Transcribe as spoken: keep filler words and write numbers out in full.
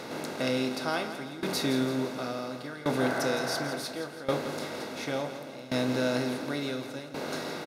a time for you to, uh, Gary over at uh, Smart Scarecrow Show and uh, his radio thing,